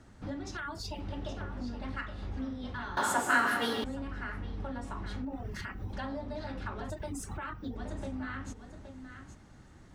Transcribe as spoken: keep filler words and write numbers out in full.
แล้วเมื่อเช้าเช็คแพ็กเกจของคุณนุชนะคะมีสปาฟรีด้วยนะคะคนละสองชั่วโมงค่ะก็เลือกได้เลยค่ะว่าจะเป็นสครับหรือว่าจะเป็นมาสก์